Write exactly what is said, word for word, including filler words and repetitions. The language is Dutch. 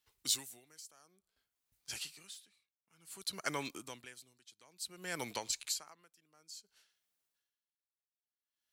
zo voor mij staan. Dan zeg ik rustig. Een foto. En dan, dan blijven ze nog een beetje dansen bij mij. En dan dans ik samen met die mensen.